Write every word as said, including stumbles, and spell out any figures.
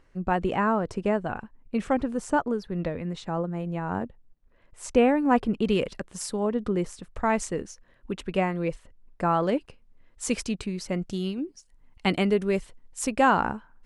by the hour together in front of the sutler's window in the Charlemagne yard, staring like an idiot at the sordid list of prices, which began with garlic, sixty-two centimes, and ended with cigar,